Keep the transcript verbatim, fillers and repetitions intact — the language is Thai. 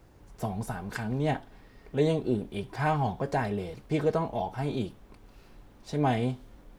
สองสามครั้งเนี่ยแล้วยังอื่นอีกค่าหอก็จ่ายเลทพี่ก็ต้องออกให้อีกใช่ไหม